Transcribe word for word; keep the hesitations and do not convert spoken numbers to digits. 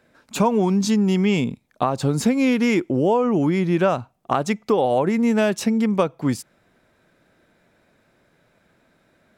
정온진 님이 아, 전 생일이 오월 오일이라 아직도 어린이날 챙김받고 있어요.